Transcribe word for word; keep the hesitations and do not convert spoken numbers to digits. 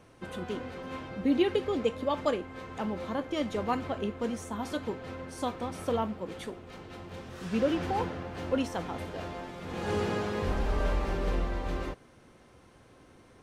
भिडियोटी को देखिबा परे आम भारतीय जवान को एपरि साहस को सत सलाम करूछु। Bureau report Odisha Bhaskar.